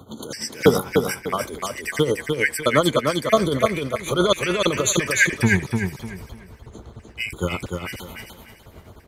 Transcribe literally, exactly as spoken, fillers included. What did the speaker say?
何か何か何で何でそれがそれがのかしのかし。